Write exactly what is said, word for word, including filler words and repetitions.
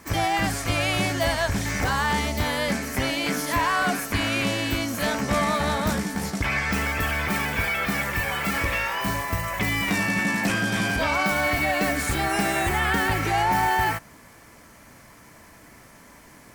Der Seele weinen sich aus diesem Bund. Freude schöner Ge